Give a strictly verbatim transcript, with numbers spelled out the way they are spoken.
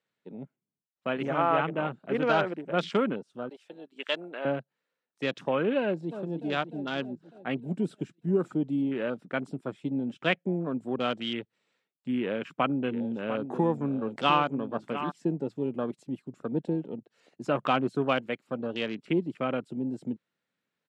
Weil ich ja, meine, wir haben genau. da, also da wir was Schönes, weil ich finde die Rennen äh, sehr toll. Also ich ja, finde, die hatten ein, ein gutes Gespür für die äh, ganzen verschiedenen Strecken und wo da die, die äh, spannenden, ja, spannenden äh, Kurven und Geraden und was weiß ich sind. Das wurde, glaube ich, ziemlich gut vermittelt und ist auch gar nicht so weit weg von der Realität. Ich war da zumindest mit